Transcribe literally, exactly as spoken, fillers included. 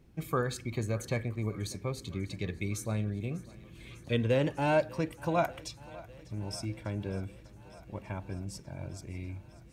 first, because that's technically what you're supposed to do to get a baseline reading. And then uh, click collect. And we'll see kind of what happens as a